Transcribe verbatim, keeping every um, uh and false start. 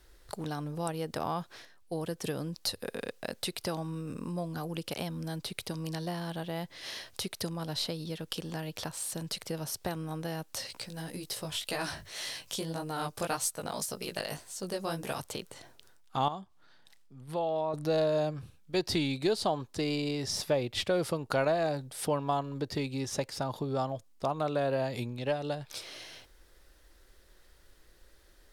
skolan varje dag, året runt. Tyckte om många olika ämnen, tyckte om mina lärare, tyckte om alla tjejer och killar i klassen, tyckte det var spännande att kunna utforska killarna på rasterna och så vidare. Så det var en bra tid. Ja. Vad betyg och sånt i Schweiz då, hur funkar det? Får man betyg i sexan, sjuan, åttan eller är det yngre eller?